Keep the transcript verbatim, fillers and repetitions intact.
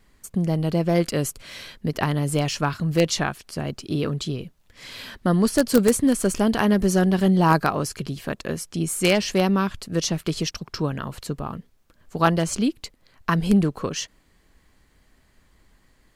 Länder der Welt ist, mit einer sehr schwachen Wirtschaft seit eh und je. Man muss dazu wissen, dass das Land einer besonderen Lage ausgeliefert ist, die es sehr schwer macht, wirtschaftliche Strukturen aufzubauen. Woran das liegt? Am Hindukusch.